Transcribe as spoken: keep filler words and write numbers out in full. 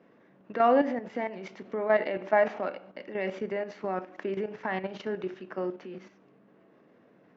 Dollars and Cents is to provide advice for residents who are facing financial difficulties.